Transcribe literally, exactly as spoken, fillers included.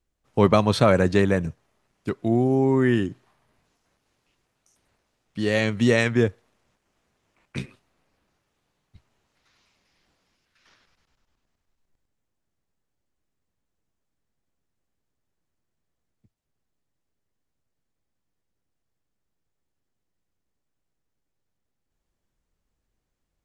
Hoy vamos a ver a Jay Leno. Yo, uy, bien, bien, bien.